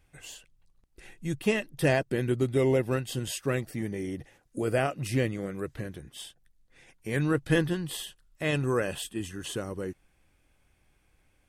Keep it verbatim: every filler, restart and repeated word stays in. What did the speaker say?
You can't tap into the deliverance and strength you need without genuine repentance. In repentance and rest is your salvation.